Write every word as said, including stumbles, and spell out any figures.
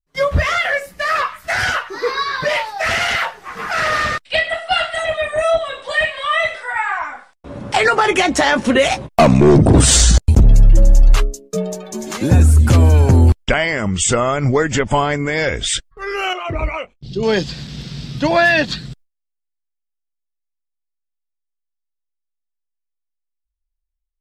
You better stop! Stop! Oh. Bitch, stop! Ah. Get the fuck out of my room and play Minecraft! Ain't nobody got time for that! Amogus. Let's go. Damn, son, where'd you find this? Do it! Do it!